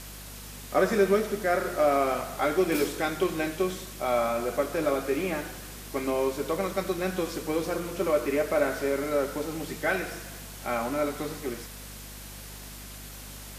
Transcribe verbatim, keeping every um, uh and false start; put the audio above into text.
Ahora sí les voy a explicar uh, algo de los cantos lentos uh, de parte de la batería. Cuando se tocan los cantos lentos se puede usar mucho la batería para hacer uh, cosas musicales. Uh, una de las cosas que les